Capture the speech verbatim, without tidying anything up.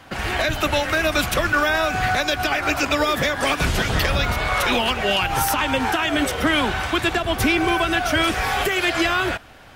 As the momentum is turned around and the Diamonds in the rough hammer on the Truth Killings, two on one. Simon Diamond's crew with the double team move on the Truth. David Young